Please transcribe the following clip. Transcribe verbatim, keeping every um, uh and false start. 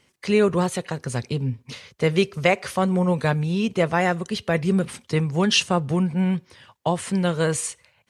Cleo, du hast ja gerade gesagt, eben, der Weg weg von Monogamie, der war ja wirklich bei dir mit dem Wunsch verbunden, offeneres